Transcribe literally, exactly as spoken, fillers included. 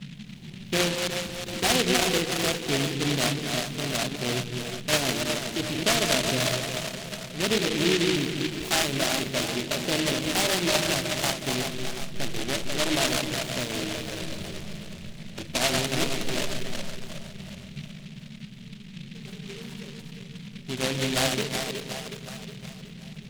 If you thought about that, what does it really highlight? Because then the pattern of that happening, what, what am I looking at saying? You don't like it?